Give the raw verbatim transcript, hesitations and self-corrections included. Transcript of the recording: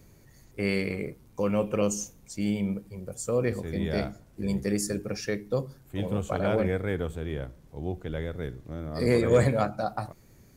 eh, con otros, ¿sí? inversores sería, o gente que le interese el proyecto. Filtro solar, bueno, Guerrero sería, o Búsqueda Guerrero. Bueno, eh, bueno hasta, hasta